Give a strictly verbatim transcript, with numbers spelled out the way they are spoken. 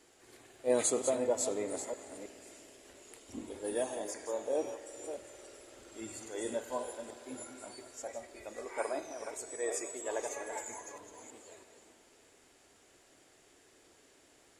E non surta ni gasolina, ¿sabes? Desde allá, se pueden ver. Y estoy en el fondo, están sacan, quitando los carnes, ahora eso quiere decir que ya la gasolina está.